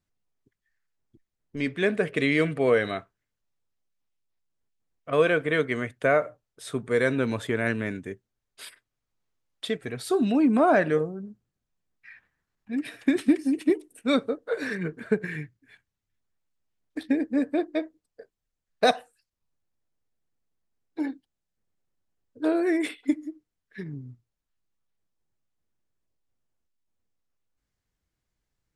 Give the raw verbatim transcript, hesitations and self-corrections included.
Mi planta escribió un poema. Ahora creo que me está superando emocionalmente. Che, pero son muy malos. Ay.